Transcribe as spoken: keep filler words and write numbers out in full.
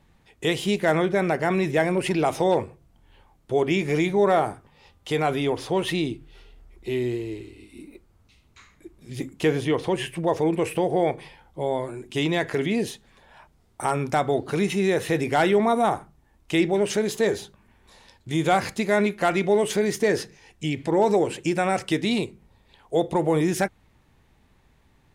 Έχει ικανότητα να κάνει διάγνωση λαθών πολύ γρήγορα και να διορθώσει ε, και τις διορθώσεις του που αφορούν το στόχο ο, και είναι ακριβής. Ανταποκρίθηκε θετικά η ομάδα και οι ποδοσφαιριστές. Διδάχτηκαν οι καλοί ποδοσφαιριστές. Η πρόοδος ήταν αρκετή. Ο προπονητής